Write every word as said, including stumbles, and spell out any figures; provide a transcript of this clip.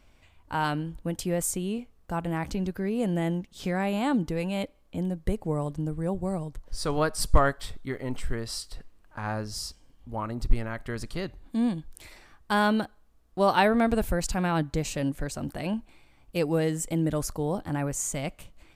Um, went to U S C, got an acting degree, and then here I am doing it in the big world, in the real world. So what sparked your interest as wanting to be an actor as a kid? Mm. Um, well, I remember the first time I auditioned for something. It was in middle school, and I was sick.